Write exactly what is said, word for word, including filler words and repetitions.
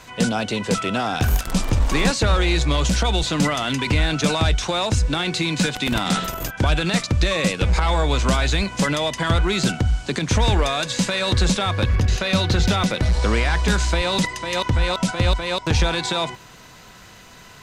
in nineteen fifty-nine. The S R E's most troublesome run began July twelfth, nineteen fifty-nine. By the next day, the power was rising for no apparent reason. The control rods failed to stop it, failed to stop it. The reactor failed, failed, failed, failed, failed to shut itself